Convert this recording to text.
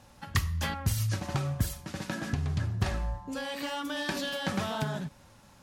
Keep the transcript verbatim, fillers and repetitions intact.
Déjame llevar